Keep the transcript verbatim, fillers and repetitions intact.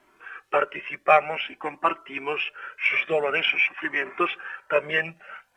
participamos y compartimos sus dolores, sus sufrimientos, también